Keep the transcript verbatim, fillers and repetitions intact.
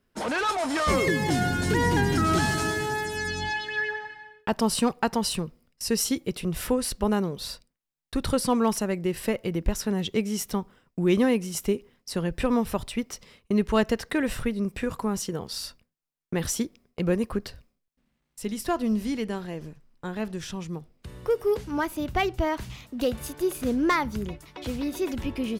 On est là, mon vieux! Attention, attention, ceci est une fausse bande-annonce. Toute ressemblance avec des faits et des personnages existants ou ayant existé serait purement fortuite et ne pourrait être que le fruit d'une pure coïncidence. Merci et bonne écoute. C'est l'histoire d'une ville et d'un rêve, un rêve de changement. Coucou, moi c'est Piper. Gate City, c'est ma ville. Je vis ici depuis que je